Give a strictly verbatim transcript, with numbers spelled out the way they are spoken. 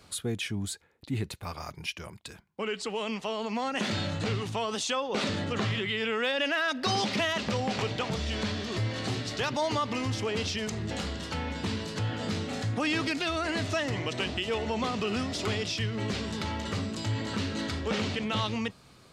Suede Shoes die Hitparaden stürmte. Well, it's one for the money, two for the show, three to get ready. Now go, cat, go, but don't you step on my blue suede shoe. Well, you can do anything but stay over my blue suede shoe. Well, you can knock me